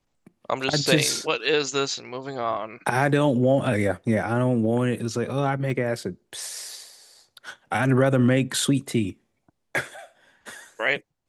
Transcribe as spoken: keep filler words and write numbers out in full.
I'm I just saying, just what is this? And moving on. I don't want uh, yeah, yeah, I don't want it. It's like, oh, I make acid. Psst. I'd rather make sweet tea. Right?